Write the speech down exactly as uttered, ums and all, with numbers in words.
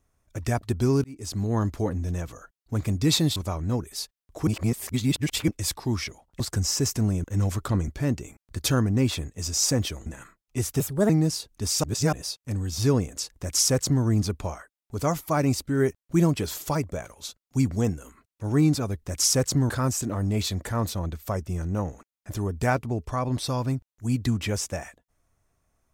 Adaptability is more important than ever. When conditions without notice, quickness is crucial. It's consistently in overcoming pending. Determination is essential in them. It's this willingness, decisiveness, and resilience that sets Marines apart. With our fighting spirit, we don't just fight battles, we win them. Marines are the that sets Marines constant our nation counts on to fight the unknown. And through adaptable problem solving, we do just that.